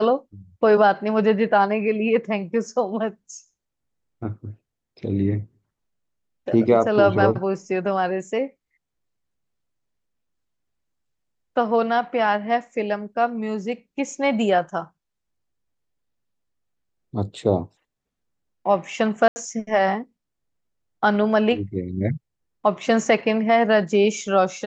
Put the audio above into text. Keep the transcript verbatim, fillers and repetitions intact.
चलो, कोई बात नहीं, मुझे जिताने के लिए थैंक यू सो मच। चलिए, ठीक है, आप चलो अब मैं पूछो। पूछती हूँ तुम्हारे से। कहो ना प्यार है फिल्म का म्यूजिक किसने दिया था? अच्छा। ऑप्शन फर्स्ट है अनु मलिक। ठीक है। ऑप्शन सेकंड है राजेश रोशन।